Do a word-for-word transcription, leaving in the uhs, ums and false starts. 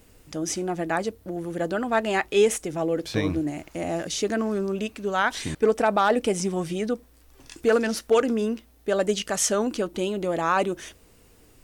Então, assim, na verdade, o vereador não vai ganhar este valor Sim. todo, né? É, chega no, no líquido lá, Sim. pelo trabalho que é desenvolvido, pelo menos por mim, pela dedicação que eu tenho de horário,